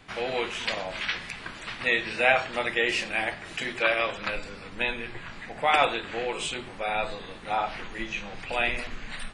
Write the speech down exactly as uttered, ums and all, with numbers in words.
Board's uh, the Disaster Mitigation Act of two thousand, as is amended, requires that the Board of Supervisors adopt a regional plan